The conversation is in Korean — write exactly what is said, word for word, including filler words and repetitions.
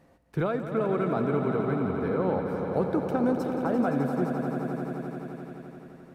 드라이 플라워를 만들어 보려고 했는데요. 어떻게 하면 잘 말릴 수 있을까요?